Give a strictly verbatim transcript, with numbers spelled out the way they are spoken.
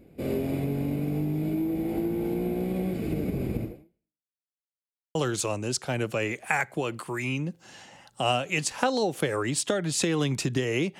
Colors on this, kind of a aqua green. Uh, it's Hello Ferry, started sailing today.